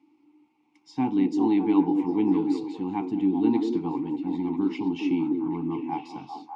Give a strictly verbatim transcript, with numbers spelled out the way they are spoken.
Sadly, it's only available for Windows, so you'll have to do Linux development using a virtual machine or remote access.